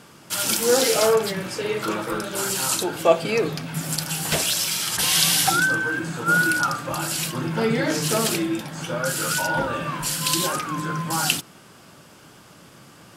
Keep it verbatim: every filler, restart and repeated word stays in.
You already are weird, so you have to go well, fuck you. No, you're a stone.